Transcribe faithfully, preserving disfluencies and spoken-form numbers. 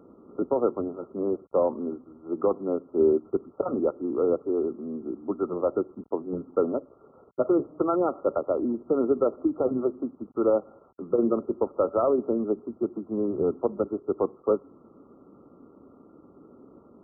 typowe, ponieważ nie jest to zgodne z przepisami, jakie, jakie budżet obywatelski powinien spełniać. Natomiast scena miasta taka i chcemy wybrać kilka inwestycji, które będą się powtarzały i te inwestycje później poddać jeszcze pod